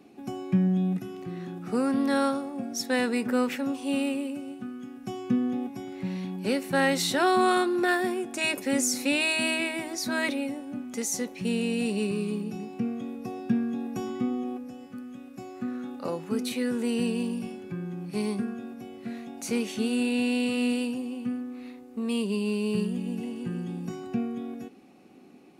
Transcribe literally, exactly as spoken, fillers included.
Who knows where we go from here? If I show all my deepest fears, would you disappear? Or would you lean in to hear me?